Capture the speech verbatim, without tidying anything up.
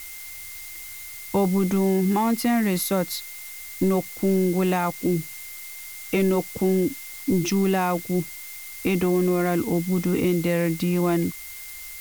Obudu Mountain Resort nokkungulaku e nokkun julaku e dow noral Obudu e nder diwan